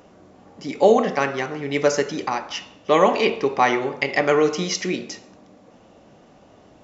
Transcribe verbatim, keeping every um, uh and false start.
The Old Nanyang University Arch, Lorong eight Toa Payoh and Admiralty Street.